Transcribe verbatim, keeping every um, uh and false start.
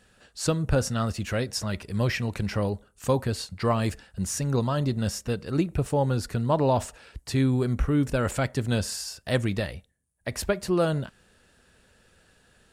Some personality traits like emotional control, focus, drive, and single-mindedness that elite performers can model off to improve their effectiveness every day. Expect to learn